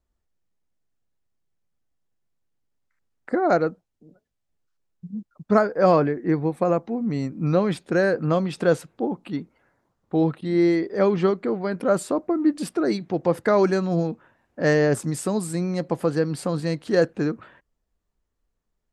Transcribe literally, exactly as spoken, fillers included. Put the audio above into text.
Cara, pra, olha, eu vou falar por mim. Não, estre, não me estressa por quê? Porque é o jogo que eu vou entrar só pra me distrair, pô, pra ficar olhando é, essa missãozinha, pra fazer a missãozinha aqui, é, entendeu?